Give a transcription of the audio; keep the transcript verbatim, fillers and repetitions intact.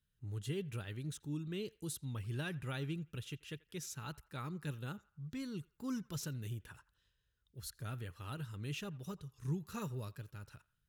मुझे driving school में उस महिला ड्राइविंग प्रशिक्षक के साथ काम करना बिल्कुल पसंद नहीं था। उसका व्यवहार हमेशा बहुत रूखा हुआ करता था।